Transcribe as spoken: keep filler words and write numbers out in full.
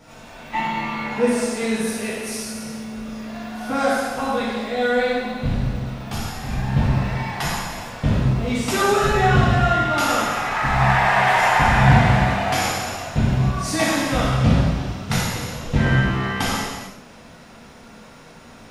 This is its first public airing. He's still with me out there,